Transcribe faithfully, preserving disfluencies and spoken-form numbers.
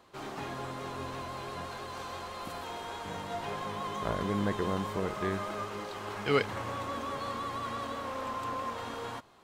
Alright, I'm gonna make a run for it, dude. Do it.